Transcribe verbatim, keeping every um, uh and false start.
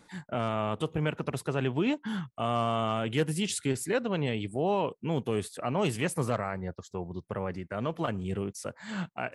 Тот пример, который сказали вы, геодезическое исследование, его, ну, то есть оно известно заранее, то, что его будут проводить, да, оно планируется.